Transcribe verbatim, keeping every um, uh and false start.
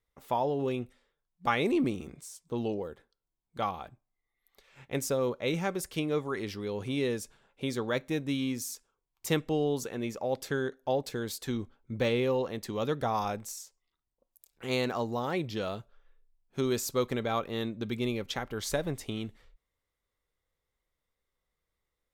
following by any means the Lord God. And so Ahab is king over Israel. He is he's erected these temples and these altar altars to Baal and to other gods. And Elijah, who is spoken about in the beginning of chapter seventeen,